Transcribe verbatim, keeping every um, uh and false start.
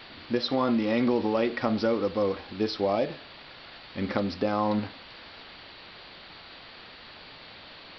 This one, the angle of the light comes out about this wide and comes down